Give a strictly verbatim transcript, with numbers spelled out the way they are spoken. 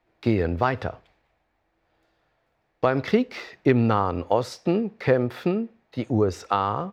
gehen weiter. Beim Krieg im Nahen Osten kämpfen die U S A